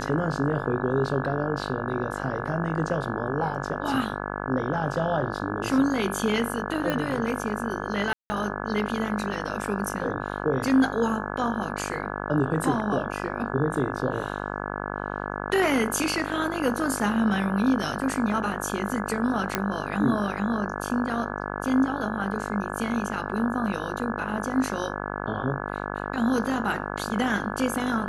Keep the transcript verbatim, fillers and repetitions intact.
前段时间回国的时候刚刚吃了那个菜，它那个叫什么辣椒？哇，擂辣椒还是什么东西？什么擂茄子？对对对，擂茄子、擂辣椒、擂皮蛋之类的，说不清。对，真的哇，爆好吃。哦，你会自己做？爆好吃，你会自己做吗？对，其实它那个做起来还蛮容易的，就是你要把茄子蒸了之后，然后、嗯、然后青椒尖椒的话，就是你煎一下，不用放油，就是把它煎熟。嗯、然后再把皮蛋这三样